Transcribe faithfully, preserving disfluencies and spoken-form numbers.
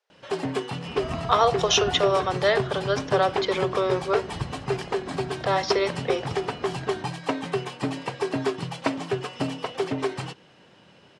Ал кошумчалагандай, кыргыз тарап тергөөгө таасир этпейт.